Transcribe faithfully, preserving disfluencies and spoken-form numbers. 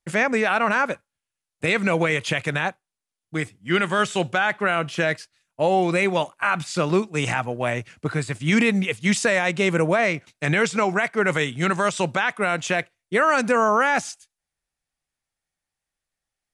family, I don't have it. They have no way of checking that. With universal background checks, oh, they will absolutely have a way, because if you didn't, if you say I gave it away and there's no record of a universal background check, you're under arrest.